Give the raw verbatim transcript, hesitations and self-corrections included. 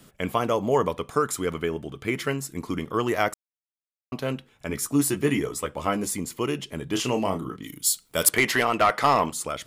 and find out more about the perks we have available to patrons, including early access content and exclusive videos like behind-the-scenes footage and additional manga reviews. That's patreon dot com slash